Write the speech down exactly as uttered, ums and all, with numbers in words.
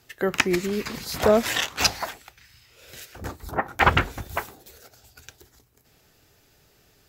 graffiti stuff.